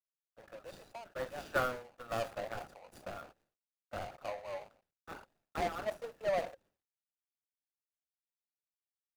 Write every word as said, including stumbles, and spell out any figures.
This is fun. They've shown the love they have towards the, the whole world. I honestly feel like